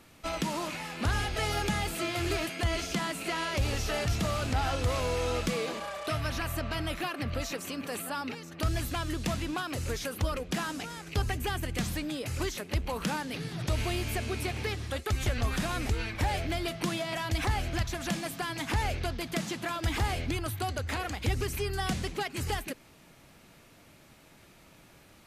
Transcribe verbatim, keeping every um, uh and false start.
Матиме сім літ нещастя і шишку на лобі. Хто вважав себе негарним, пише всім те саме. Хто не знав любові мами, пише зло руками. Хто так заздрить, аж синіє, пише ти поганий. Хто боїться будь як ти, той топче ногами. Гей, не лікує рани, гей, легше вже не стане. Гей, то дитячі травми, гей, мінус сто до карми. Якби всі неадекватні стести